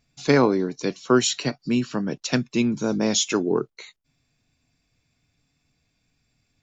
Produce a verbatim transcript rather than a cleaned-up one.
failure that first kept me from attempting the masterwork.